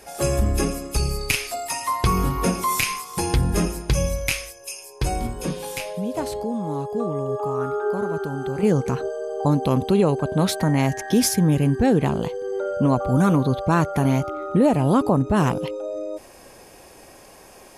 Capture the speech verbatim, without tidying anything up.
Mitäs kummaa kuuluukaan, korvatunturilta on tonttujoukot nostaneet Kissimirin pöydälle, nuo punanutut päättäneet lyödä lakon päälle.